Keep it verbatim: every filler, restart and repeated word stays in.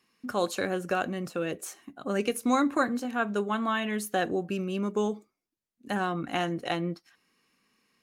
culture has gotten into it. Like, it's more important to have the one-liners that will be memeable, um, and and